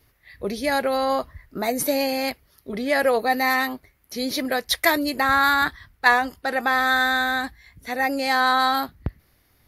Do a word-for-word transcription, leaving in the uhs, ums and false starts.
우리 히어로 만세. 우리 히어로 오관왕 진심으로 축하합니다. 빵빠라빵. 사랑해요.